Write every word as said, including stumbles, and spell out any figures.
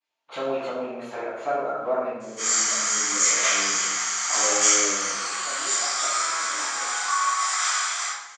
كون كون مثال فرق أكبر من من من يعني ال يعني آآ